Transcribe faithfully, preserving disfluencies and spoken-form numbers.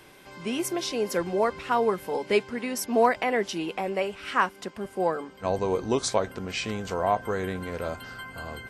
These machines are more powerful, they produce more energy, and they have to perform. Although it looks like the machines are operating at a uh,